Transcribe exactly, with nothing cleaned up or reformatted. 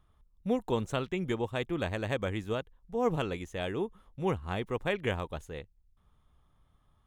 মোৰ কনছাল্টিং ব্যৱসায়টো লাহে লাহে বাঢ়ি যোৱাত বৰ ভাল লাগিছে আৰু মোৰ হাই-প্ৰফাইল গ্ৰাহক আছে।